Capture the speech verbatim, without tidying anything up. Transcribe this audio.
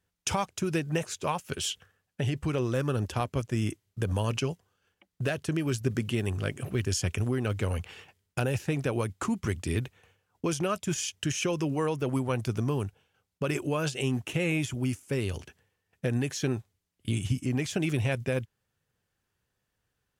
talk to the next office. And he put a lemon on top of the, the module. That to me was the beginning. Like, wait a second, we're not going. And I think that what Kubrick did was not to to show the world that we went to the moon, but it was in case we failed. And Nixon, he, he, Nixon even had that